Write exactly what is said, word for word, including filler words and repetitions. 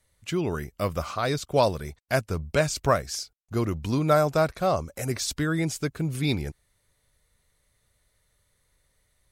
Jewelry of the highest quality at the best price. Go to Blue Nile dot com and experience the convenience.